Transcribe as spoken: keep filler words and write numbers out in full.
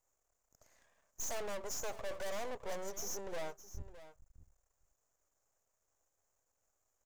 Самая высокая гора на планете Земля.